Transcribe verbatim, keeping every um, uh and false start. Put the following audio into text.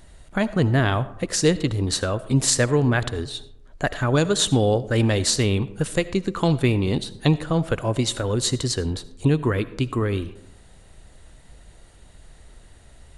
Franklin now exerted himself in several matters that, however small they may seem, affected the convenience and comfort of his fellow citizens in a great degree.